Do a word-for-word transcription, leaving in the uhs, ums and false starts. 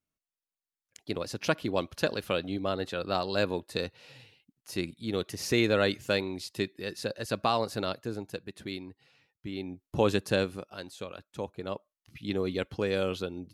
you know, it's a tricky one, particularly for a new manager at that level to, to you know, to say the right things. To it's a it's a balancing act, isn't it, between being positive and sort of talking up, you know, your players and